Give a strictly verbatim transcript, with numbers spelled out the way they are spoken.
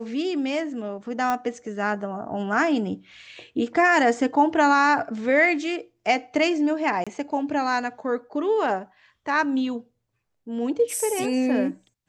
vi mesmo, eu fui dar uma pesquisada online e, cara, você compra lá verde, é três mil reais. Você compra lá na cor crua, tá mil. Muita diferença. Sim.